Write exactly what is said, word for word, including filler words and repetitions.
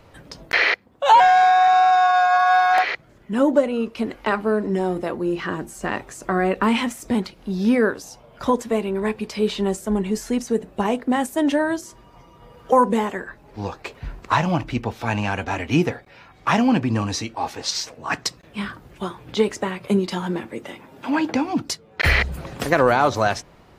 Nobody can ever know that we had sex, all right? I have spent years cultivating a reputation as someone who sleeps with bike messengers or better. Look, I don't want people finding out about it either. I don't want to be known as the office slut. Yeah, well, Jake's back and you tell him everything. No, I don't. I got aroused last